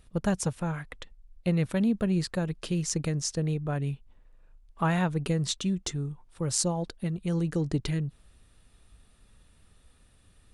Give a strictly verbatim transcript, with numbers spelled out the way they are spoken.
But that's a fact. And if anybody's got a case against anybody, I have against you two for assault and illegal detention.